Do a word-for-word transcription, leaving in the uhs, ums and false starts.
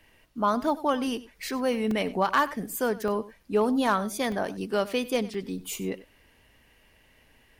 芒特霍利是位于美国阿肯色州犹尼昂县的一个非建制地区。